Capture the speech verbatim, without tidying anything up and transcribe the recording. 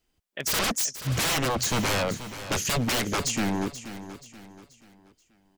let's dive into the, the feedback that you